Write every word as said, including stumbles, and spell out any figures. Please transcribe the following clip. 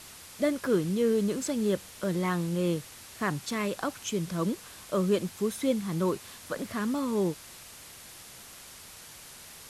Đơn cử như những doanh nghiệp ở làng nghề khảm trai ốc truyền thống ở huyện Phú Xuyên, Hà Nội vẫn khá mơ hồ.